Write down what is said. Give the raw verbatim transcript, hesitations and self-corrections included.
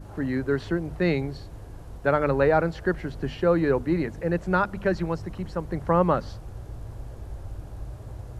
for you, there's certain things that I'm going to lay out in scriptures to show you obedience. And it's not because he wants to keep something from us.